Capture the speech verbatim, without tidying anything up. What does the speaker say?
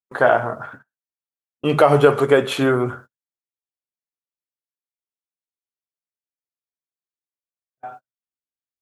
Carro. Um carro de aplicativo.